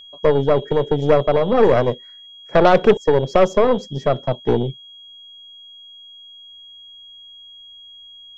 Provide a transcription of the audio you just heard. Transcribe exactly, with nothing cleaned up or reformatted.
baklavacılar, künefeciler falan var ya hani felaket severim. Sen sever misin dışarı tatlı yemeği?